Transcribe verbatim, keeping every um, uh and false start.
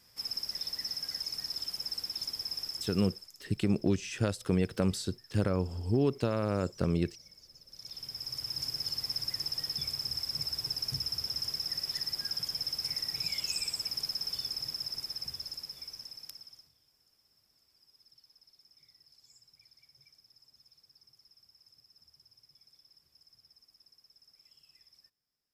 Це, ну, таким участком, як там Терагота, там є.